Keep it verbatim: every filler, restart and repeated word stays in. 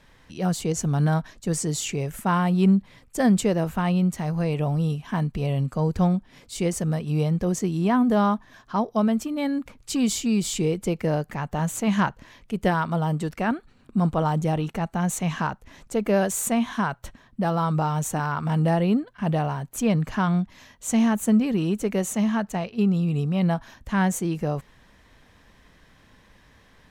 要学什么呢？就是学发音，正确的发音才会容易和别人沟通。学什么语言都是一样的哦。好，我们今天继续学这个 kata sehat. Kita melanjutkan mempelajari kata sehat. 这个 sehat dalam bahasa Mandarin adalah 健康。sehat sendiri, 这个 sehat 在印尼语里面呢，它是一个